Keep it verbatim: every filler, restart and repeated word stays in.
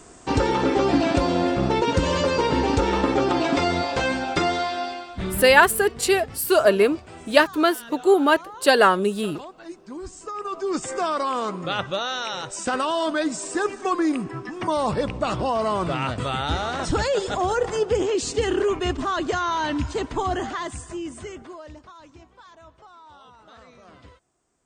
سیاست چھِ سُہ علم یَتھ منٛز حکوٗمت چلاونہٕ یِیہِ۔ دوستان و دوستداران سلام ای سومین ماه بهاران تو ای اردی بهشت رو به پایان که پر هستی ز گلهای